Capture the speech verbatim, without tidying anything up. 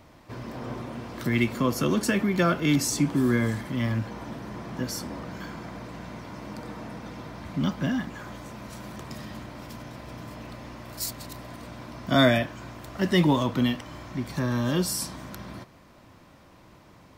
Pretty cool. So it looks like we got a super rare in this one. Not bad. Alright, I think we'll open it because